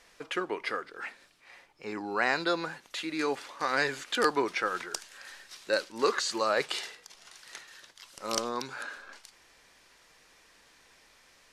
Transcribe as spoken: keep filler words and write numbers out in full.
A turbocharger. A random T D oh five turbocharger that looks like um